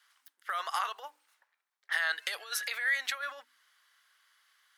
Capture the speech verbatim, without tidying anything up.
from Audible, and it was a very enjoyable